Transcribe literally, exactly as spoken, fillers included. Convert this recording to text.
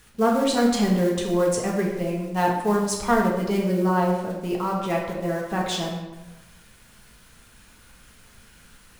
Lovers are tender towards everything that forms part of the daily life of the object of their affection.